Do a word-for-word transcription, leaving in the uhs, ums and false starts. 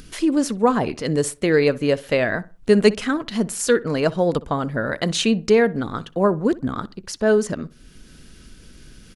If he was right in this theory of the affair, then the Count had certainly a hold upon her, and she dared not, or would not, expose him.